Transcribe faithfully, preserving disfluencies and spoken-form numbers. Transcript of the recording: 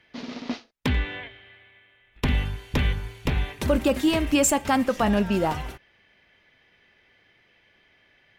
Porque aquí empieza Canto para no olvidar.